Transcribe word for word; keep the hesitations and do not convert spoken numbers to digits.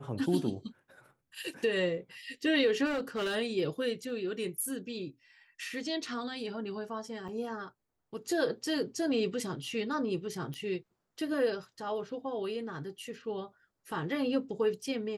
很孤独。对，就是有时候可能也会就有点自闭，时间长了以后，你会发现，哎呀，我这这这里不想去，那里不想去，这个找我说话我也懒得去说，反正又不会见面，